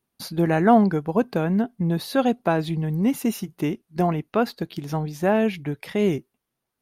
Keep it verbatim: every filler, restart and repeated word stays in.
de la langue bretonne ne serait pas une nécessité dans les postes qu'ils envisagent de créer.